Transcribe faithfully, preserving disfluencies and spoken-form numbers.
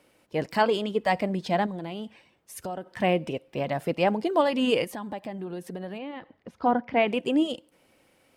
Kali ini kita akan bicara mengenai skor kredit ya David ya. Mungkin boleh disampaikan dulu sebenarnya skor kredit ini